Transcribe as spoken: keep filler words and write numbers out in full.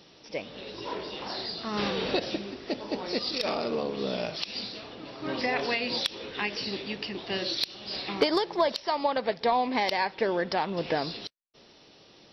Um, yeah, I love that. That way, I can. You can. The. Um, they look like somewhat of a dome head after we're done with them.